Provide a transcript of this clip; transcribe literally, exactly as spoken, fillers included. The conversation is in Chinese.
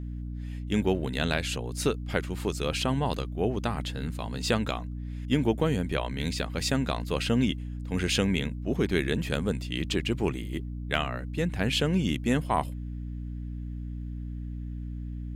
英国五年来首次派出负责商贸的国务大臣访问香港。英国官员表明想和香港做生意，同时声明不会对人权问题置之不理。然而，边谈生意边画